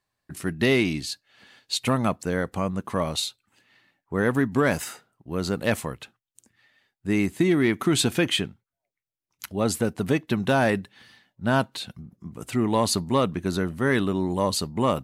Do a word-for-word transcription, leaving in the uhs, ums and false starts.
for days, strung up there upon the cross, where every breath was an effort. The theory of crucifixion was that the victim died not through loss of blood, because there's very little loss of blood,